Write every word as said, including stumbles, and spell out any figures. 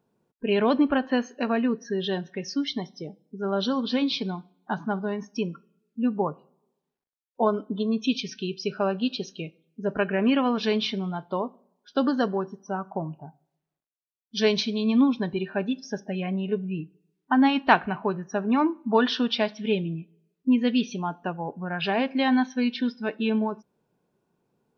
Природный процесс эволюции женской сущности заложил в женщину основной инстинкт – любовь. Он генетически и психологически запрограммировал женщину на то, чтобы заботиться о ком-то. Женщине не нужно переходить в состояние любви. Она и так находится в нем большую часть времени, независимо от того, выражает ли она свои чувства и эмоции